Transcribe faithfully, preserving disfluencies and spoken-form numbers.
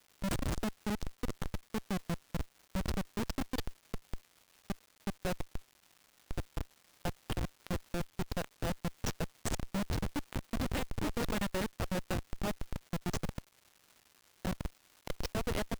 Ich glaube, der